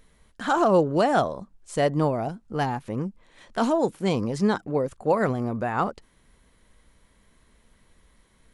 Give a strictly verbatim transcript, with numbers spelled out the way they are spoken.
"Oh, well," said Nora, laughing, "the whole thing is not worth quarreling about."